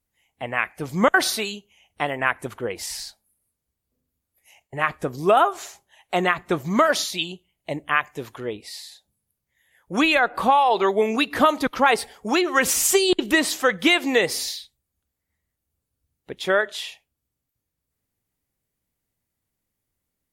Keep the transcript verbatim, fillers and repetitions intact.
an act of mercy, and an act of grace. An act of love, an act of mercy, an act of grace. We are called, or when we come to Christ, we receive this forgiveness. But church,